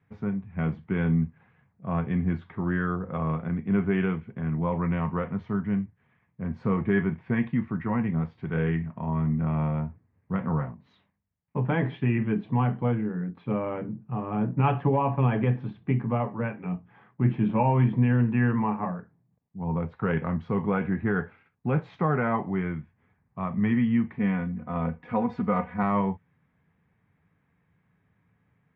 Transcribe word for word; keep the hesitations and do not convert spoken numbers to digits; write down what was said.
has been, uh, in his career, uh, an innovative and well-renowned retina surgeon. And so, David, thank you for joining us today on uh, Retina Rounds. Well, thanks, Steve. It's my pleasure. It's uh, uh, not too often I get to speak about retina, which is always near and dear to my heart. Well, that's great. I'm so glad you're here. Let's start out with uh, maybe you can uh, tell us about how